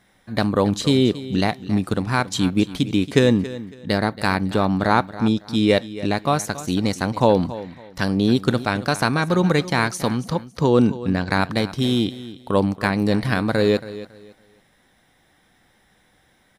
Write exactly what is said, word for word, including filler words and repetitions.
ดำรงชีพและมีคุณภาพชีวิตที่ดีขึ้นได้รับการยอมรับมีเกียรติและก็ศักดิ์ศรีในสังคมทั้งนี้คุณผู้ฟังก็สามารถร่วมบริจาคสมทบทุนนะครับได้ที่กรมการเงินทหารเรือ